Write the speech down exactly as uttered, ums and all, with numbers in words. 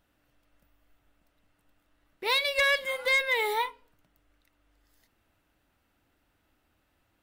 Beni gördün değil mi?